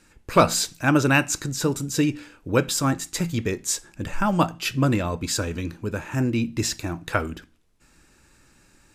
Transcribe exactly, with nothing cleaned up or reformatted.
plus Amazon Ads consultancy, website techie bits, and how much money I'll be saving with a handy discount code.